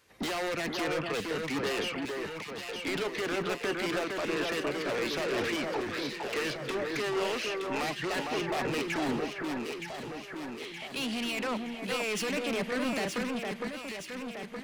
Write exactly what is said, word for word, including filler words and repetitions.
Y ahora quieren repetir eso. Y lo quieren repetir al parecer en cabeza de Fico, que es Duque dos más flaco y más mechudo. Ingeniero, de eso le quería preguntar, preguntar, preguntar, preguntar.